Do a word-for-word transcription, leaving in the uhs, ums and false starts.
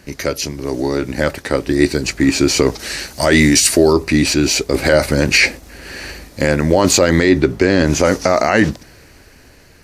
He cuts into the wood and have to cut the eighth inch pieces, so I used four pieces of half inch. And once I made the bends, I, I, I